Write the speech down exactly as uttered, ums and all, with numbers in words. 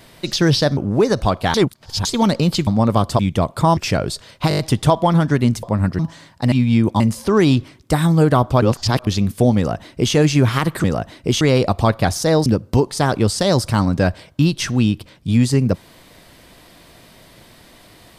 six or a seven with a podcast. So if you want to interview on one of our top you dot com shows, head to top one hundred into one hundred and you on three, download our podcast using formula. It shows you how to formula. It create a podcast sales that books out your sales calendar each week using the